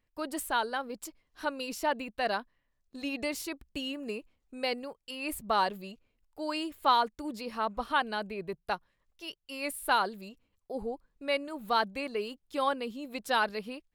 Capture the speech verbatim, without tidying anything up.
ਕੁੱਝ ਸਾਲਾਂ ਵਿੱਚ ਹਮੇਸ਼ਾ ਦੀ ਤਰ੍ਹਾਂ, ਲੀਡਰਸ਼ਿਪ ਟੀਮ ਨੇ ਮੈਨੂੰ ਇਸ ਬਾਰ ਵੀ ਕੋਈ ਫਾਲਤੂ ਜਿਹਾ ਬਹਾਨਾ ਦੇ ਦਿੱਤਾ ਕੀ ਇਸ ਸਾਲ ਵੀ ਉਹ ਮੈਨੂੰ ਵਾਧੇ ਲਈ ਕਿਉਂ ਨਹੀਂ ਵਿਚਾਰ ਰਹੇ।